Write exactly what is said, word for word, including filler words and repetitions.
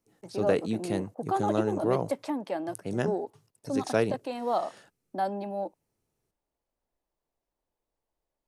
so 違う that と you きに can you 他 can の learn 犬 and がめっ grow. ちゃキャンキャン鳴くけ Amen. ど、そ That's の秋 exciting. 田犬は何にも